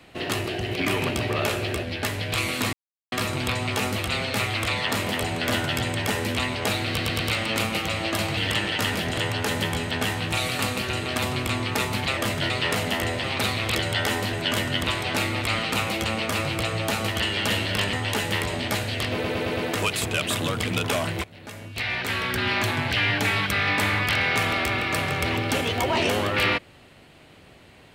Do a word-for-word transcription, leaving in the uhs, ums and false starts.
Footsteps lurk in the dark. Getting away!